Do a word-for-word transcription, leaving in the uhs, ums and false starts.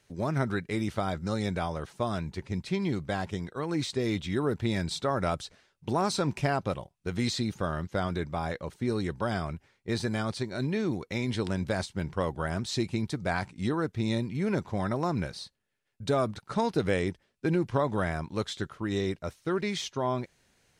one hundred eighty-five million dollars fund to continue backing early-stage European startups, Blossom Capital, the V C firm founded by Ophelia Brown, is announcing a new angel investment program seeking to back European unicorn alumnus. Dubbed Cultivate, the new program looks to create a thirty-strong